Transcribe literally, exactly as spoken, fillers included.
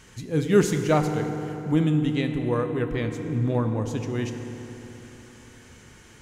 As you're suggesting, women began to wear, wear pants in more and more situations.